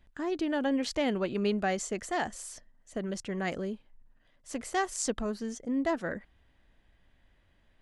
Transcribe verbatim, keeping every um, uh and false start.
"I do not understand what you mean by success," said Mister Knightley. "Success supposes endeavor."